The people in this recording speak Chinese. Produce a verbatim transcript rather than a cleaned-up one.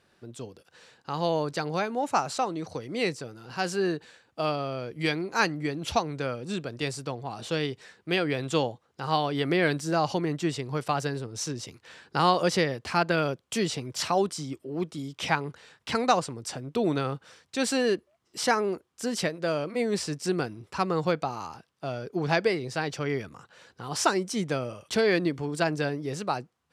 们做的。然后讲回来，《魔法少女毁灭者》呢，它是呃原案原创的日本电视动画，所以没有原作，然后也没有人知道后面剧情会发生什么事情。然后而且它的剧情超级无敌鏘，鏘到什么程度呢？就是像之前的《命运石之门》，他们会把呃舞台背景是在秋叶原嘛，然后上一季的秋叶原女仆战争也是把